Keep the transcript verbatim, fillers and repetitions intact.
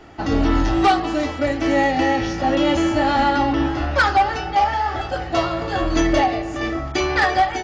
Vamos em frente a esta ligação. Agora é perto, falta no prece. Agora é